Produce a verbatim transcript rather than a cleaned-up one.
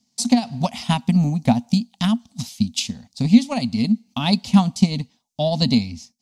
Let's look at what happened when we got the Apple feature. So here's what I did. I counted all the days.